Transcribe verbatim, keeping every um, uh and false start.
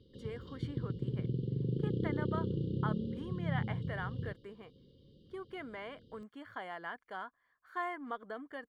مجھے خوشی ہوتی ہے کہ طلبہ اب بھی میرا احترام کرتے ہیں کیونکہ میں ان کے خیالات کا خیر مقدم کرتا